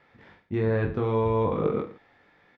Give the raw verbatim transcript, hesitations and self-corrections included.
Je to